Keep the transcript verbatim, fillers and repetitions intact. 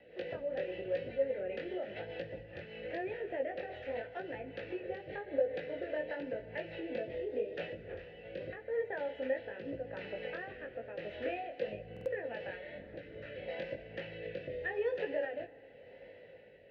Tahun dua ribu dua puluh tiga dua ribu dua puluh empat. Kalian bisa daftar secara online di daftar dot u b batam dot i c dot i d atau bisa langsung datang ke kampus A atau kampus B Universitas Batam. Ayo segera daftar.